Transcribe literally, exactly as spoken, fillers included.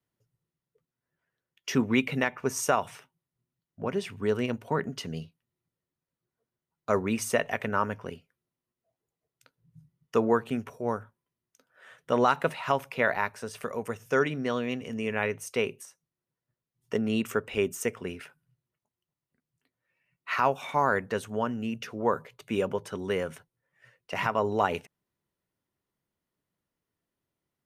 To reconnect with self. What is really important to me? A reset economically. The working poor. The lack of healthcare access for over thirty million in the United States. The need for paid sick leave. How hard does one need to work to be able to live, to have a life